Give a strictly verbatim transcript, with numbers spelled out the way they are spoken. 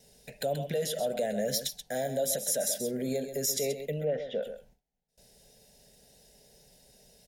accomplished organist, and a successful real estate investor.